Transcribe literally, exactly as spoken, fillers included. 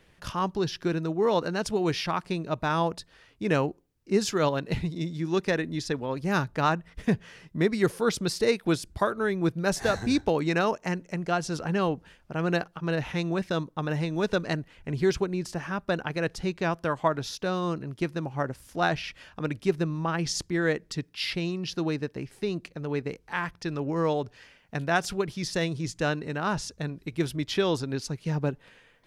accomplish good in the world. And that's what was shocking about, you know, Israel. And you look at it and you say, well, yeah, God, maybe your first mistake was partnering with messed up people, you know, and, and God says, I know, but I'm going to, I'm going to hang with them. I'm going to hang with them. And, and here's what needs to happen. I got to take out their heart of stone and give them a heart of flesh. I'm going to give them my spirit to change the way that they think and the way they act in the world. And that's what he's saying he's done in us. And it gives me chills. And it's like, yeah, but